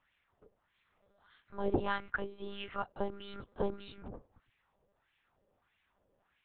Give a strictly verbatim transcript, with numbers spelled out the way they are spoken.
Марьянка Зиева, аминь, аминь.